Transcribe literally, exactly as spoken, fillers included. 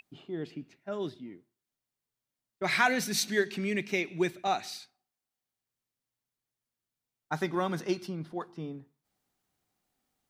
He hears, he tells you. So how does the Spirit communicate with us? I think Romans eighteen fourteen